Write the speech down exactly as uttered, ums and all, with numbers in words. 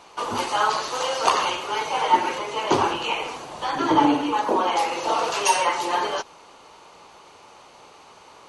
Estamos furiosos con la influencia de la presencia de familiares, tanto de la víctima como del agresor, en la veracidad de los